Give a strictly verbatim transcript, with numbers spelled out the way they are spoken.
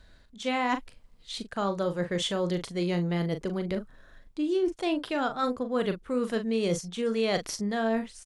"Jack," she called over her shoulder to the young man at the window, "do you think your uncle would approve of me as Juliet's nurse?"